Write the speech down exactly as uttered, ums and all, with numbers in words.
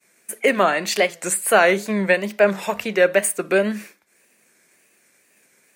ist immer ein schlechtes Zeichen, wenn ich beim Hockey der Beste bin.